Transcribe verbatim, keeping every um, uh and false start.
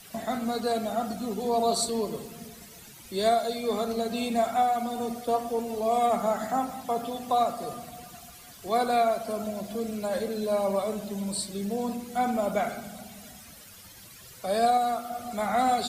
محمدًا عبده ورسوله يا أيها الذين آمنوا اتقوا الله حق تقاته ولا تموتن إلا وأنتم مسلمون أما بعد فيا معاشر